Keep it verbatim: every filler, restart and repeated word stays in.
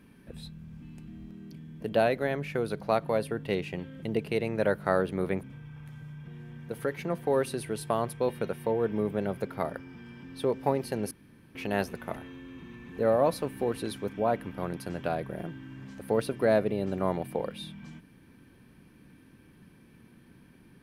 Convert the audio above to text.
The diagram shows a clockwise rotation, indicating that our car is moving. The frictional force is responsible for the forward movement of the car, so it points in the same direction as the car. There are also forces with Y components in the diagram, the force of gravity and the normal force.